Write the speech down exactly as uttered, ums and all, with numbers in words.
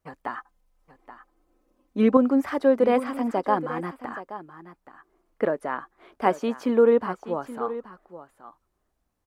일본군 사졸들의 사상자가 많았다. 그러자 다시 진로를 바꾸어서